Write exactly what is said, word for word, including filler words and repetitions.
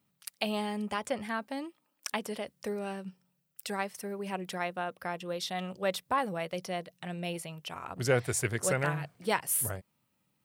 And that didn't happen. I did it through a drive-through. We had a drive-up graduation, which, by the way, they did an amazing job. Was that at the Civic Center? That. Yes. Right.